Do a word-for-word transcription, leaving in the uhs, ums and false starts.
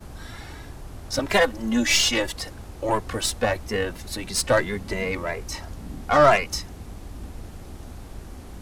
some kind of new shift or perspective so you can start your day right. All right.